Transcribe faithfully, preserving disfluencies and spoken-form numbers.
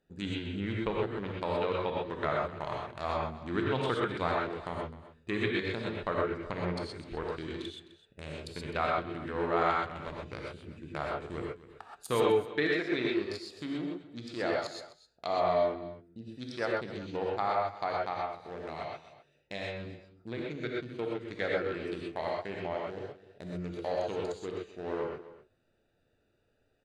the new filter from IntelliJ called Forgotten. Um, the original circuit design was from David Dixon as part of his twenty-one sixty-four series, and it's been adapted to Eurorack and a bunch of other features added to it. So basically, it's two E C Fs. Um, each E C F can be low pass, high pass, or not. And linking the two filters together is a crossfade module, and then there's also a switch for